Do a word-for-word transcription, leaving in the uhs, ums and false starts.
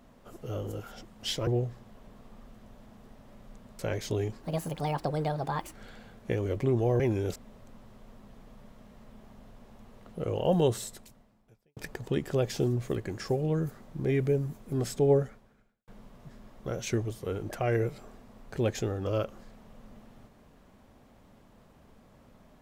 uh, sidewall. It's actually, I guess it's the glare off the window of the box. Yeah, we have blue marble in this. So almost, I think the complete collection for the controller may have been in the store. Not sure if it was the entire collection or not.